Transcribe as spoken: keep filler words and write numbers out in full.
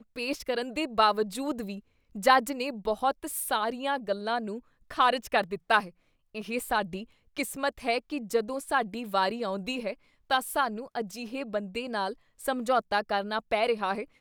ਪੇਸ਼ ਕਰਨ ਦੇ ਬਾਵਜੂਦ ਵੀ ਜੱਜ ਨੇ ਬਹੁਤ ਸਾਰੀਆਂ ਗੱਲਾਂ ਨੂੰ ਖਾਰਜ ਕਰ ਦਿੱਤਾ ਹੈ। ਇਹ ਸਾਡੀ ਕਿਸਮਤ ਹੈ ਕੀ ਜਦੋਂ ਸਾਡੀ ਵਾਰੀ ਆਉਂਦੀ ਹੈ ਤਾਂ ਸਾਨੂੰ ਅਜਿਹੇ ਬੰਦੇ ਨਾਲ ਸਮਝੌਤਾ ਕਰਨਾ ਪੈ ਰਿਹਾ ਹੈ।